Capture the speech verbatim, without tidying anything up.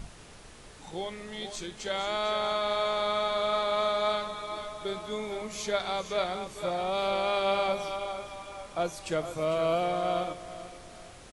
خون می چکد به دوش ابوالفضل از کفر